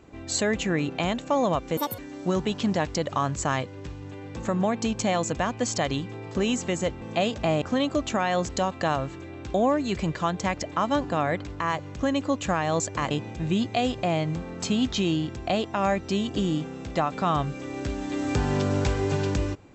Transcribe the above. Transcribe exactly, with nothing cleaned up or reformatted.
Surgery and follow-up visits will be conducted on-site. For more details about the study, please visit a a clinical trials dot gov, or you can contact Avantgarde at clinicaltrials at v a n t g a r d e dot com.